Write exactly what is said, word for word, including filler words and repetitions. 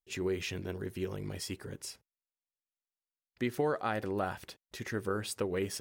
situation than revealing my secrets. Before Ida left to traverse the wastes